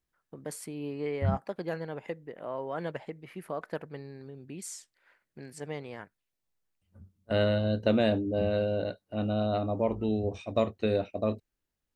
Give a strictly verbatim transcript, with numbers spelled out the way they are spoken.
بس ي- اعتقد يعني انا بحب او انا بحب فيفا اكتر من من بيس من زمان يعني. آه تمام. آه انا انا برضو حضرت حضرت